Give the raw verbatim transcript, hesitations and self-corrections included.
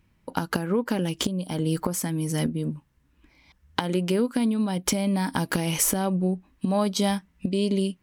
akaruka lakini aliikosa mizabibu. Aligeuka nyuma tena akahesabu moja, mbili,